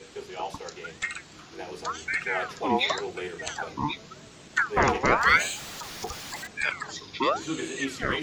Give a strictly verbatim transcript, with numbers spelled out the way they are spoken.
because of the All-Star game. And that was on July twentieth, a little later that time. They came back to that. This is A C